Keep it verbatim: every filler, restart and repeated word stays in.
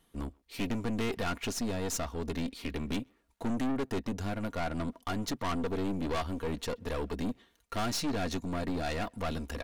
ഹിഡിംബന്റെ രാക്ഷസിയായ സഹോദരി ഹിഡിംബി, കുന്തിയുടെ തെറ്റിദ്ധാരണ കാരണം അഞ്ച് പാണ്ഡവരെയും വിവാഹം കഴിച്ച ദ്രൗപദി, കാശി രാജകുമാരിയായ വലന്ധര.